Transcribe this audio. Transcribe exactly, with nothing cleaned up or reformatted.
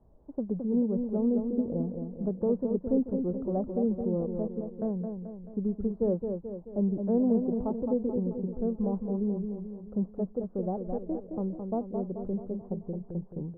of the genie were thrown into the air, but those of the princess were collected into a precious urn to be preserved, and the urn was deposited in a superb mausoleum constructed for that purpose on the spot where the princess had been consumed.